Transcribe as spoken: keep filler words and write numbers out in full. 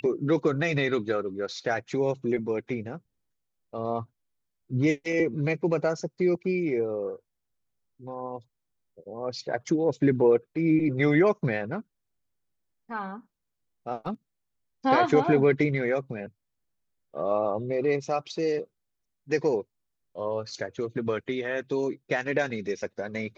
रुको, नहीं नहीं, रुक जाओ रुक जाओ, स्टैचू ऑफ लिबर्टी ना। अ, ये मेरे को बता सकती हो कि स्टैचू ऑफ लिबर्टी न्यूयॉर्क में है ना? हाँ हाँ, हाँ स्टैचू ऑफ हाँ। लिबर्टी न्यूयॉर्क में है। अ, मेरे हिसाब से देखो, स्टैचू ऑफ लिबर्टी है तो कनाडा नहीं दे सकता, नहीं